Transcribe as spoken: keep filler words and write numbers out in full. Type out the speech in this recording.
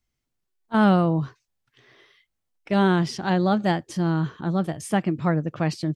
Oh, gosh, I love that, uh, I love that second part of the question